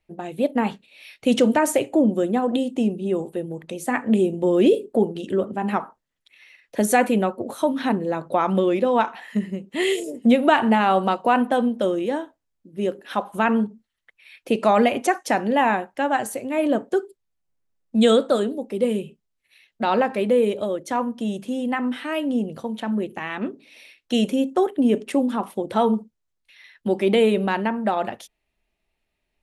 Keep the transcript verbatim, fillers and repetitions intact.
bài viết này thì chúng ta sẽ cùng với nhau đi tìm hiểu về một cái dạng đề mới của nghị luận văn học. Thật ra thì nó cũng không hẳn là quá mới đâu ạ. Những bạn nào mà quan tâm tới việc học văn thì có lẽ chắc chắn là các bạn sẽ ngay lập tức nhớ tới một cái đề. Đó là cái đề ở trong kỳ thi năm hai nghìn không trăm mười tám, kỳ thi tốt nghiệp trung học phổ thông. Một cái đề mà năm đó đã